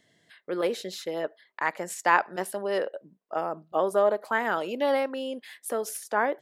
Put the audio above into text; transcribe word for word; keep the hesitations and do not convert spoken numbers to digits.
relationship. I can stop messing with um, Bozo the Clown. You know what I mean? So start